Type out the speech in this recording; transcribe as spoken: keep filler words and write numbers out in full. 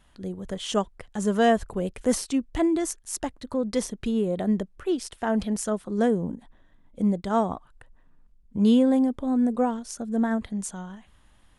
with a shock as of earthquake, the stupendous spectacle disappeared, and the priest found himself alone, in the dark, kneeling upon the grass of the mountainside.